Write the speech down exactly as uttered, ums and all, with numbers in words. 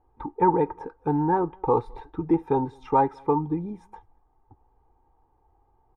to erect an outpost to defend strikes from the east.